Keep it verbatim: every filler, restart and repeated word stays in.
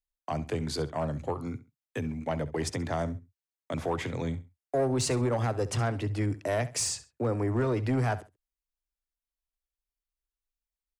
on things that aren't important and wind up wasting time, unfortunately. Or we say we don't have the time to do X when we really do have